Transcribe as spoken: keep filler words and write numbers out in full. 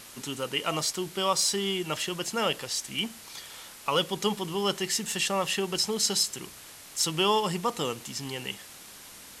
tady a nastoupila si na všeobecné lékařství, ale potom po dvou letech si přešla na všeobecnou sestru. Co bylo hybatelem té změny?